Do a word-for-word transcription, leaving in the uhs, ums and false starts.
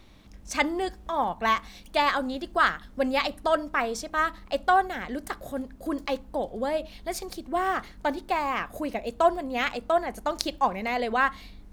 ฉันนึกออกแล้วแกเอางี้ดีกว่าวันนี้ไอ้ต้นไปใช่ปะไอ้ต้นน่ะรู้จักคนคุณไอโกะเว้ยแล้วฉันคิดว่าตอนที่แกคุยกับไอ้ต้นวันนี้ไอ้ต้นอาจจะต้องคิดออกแน่ๆเลยว่า